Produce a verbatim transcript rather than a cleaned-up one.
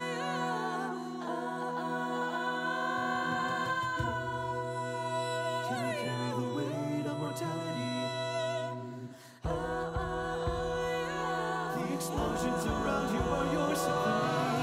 Explosions around you are your symphony.